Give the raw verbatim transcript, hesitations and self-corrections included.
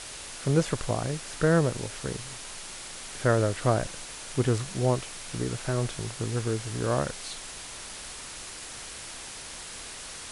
From this reply, experiment will free, if e'er thou try it, which is wont to be the fountain of the rivers of your arts.